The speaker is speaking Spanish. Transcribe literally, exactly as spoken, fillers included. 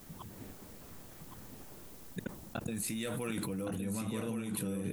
Sencilla por el color, yo me acuerdo mucho de